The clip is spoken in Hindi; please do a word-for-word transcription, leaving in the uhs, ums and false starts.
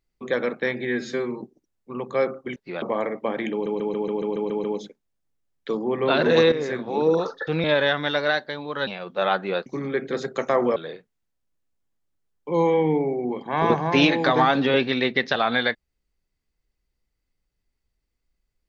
क्या करते हैं कि जैसे उन लोग का ये बिल्कुल बात। बाहर बाहरी लोग से, तो वो लोग अरे वहीं से वो सुनिए, अरे हमें लग रहा है कहीं वो रही है उधर आदिवासी बिल्कुल एक तरह से कटा हुआ। वाले। ओ हाँ वो हाँ, तीर वो उधर कमान जो है कि लेके चलाने लगे।